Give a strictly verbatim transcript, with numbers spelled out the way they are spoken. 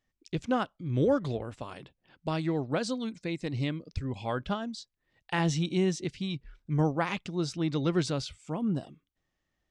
if not more glorified, by your resolute faith in him through hard times, as he is if he miraculously delivers us from them.